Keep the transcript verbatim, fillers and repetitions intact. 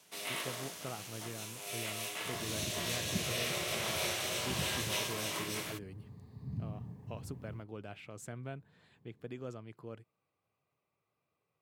találtam egy olyan, olyan játékot, hogy előny a, a szuper megoldással szemben, mégpedig az, amikor